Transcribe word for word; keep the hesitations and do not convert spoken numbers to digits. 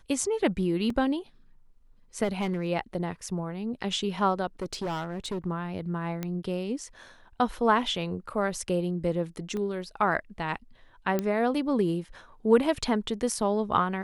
"Isn't it a beauty, Bunny?" said Henriette the next morning, as she held up the tiara to my admiring gaze, a flashing, coruscating bit of the jeweler's art that, I verily believe, would have tempted the soul of honor